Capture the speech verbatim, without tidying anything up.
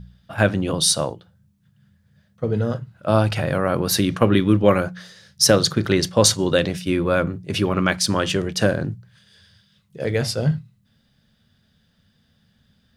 having yours sold? Probably not. Oh, okay, all right. Well, so you probably would want to sell as quickly as possible then if you um, if you want to maximize your return. Yeah, I guess so.